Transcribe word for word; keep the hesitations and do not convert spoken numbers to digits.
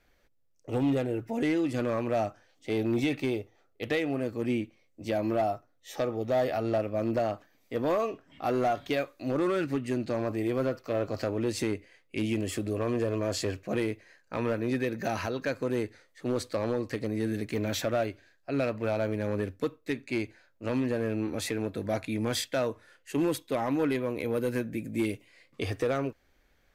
রমজানের পরেও যেন আমরা সেই নিজেকে এটাই মনে করি যে আমরা সর্বদাই আল্লাহর বান্দা এবং আল্লাহ কে মরণের পর্যন্ত আমাদের ইবাদত করার কথা বলেছে। এই জন্য শুধু রমজান মাসের পরে আমরা নিজেদের গা হালকা করে সমস্ত আমল থেকে নিজেদেরকে না সরাই। আল্লাহ রাব্বুল আলামিন আমাদের প্রত্যেককে রমজানের মাসের মতো বাকি মাসটাও সমস্ত আমল এবং ইবাদতের দিক দিয়ে ইহতেরাম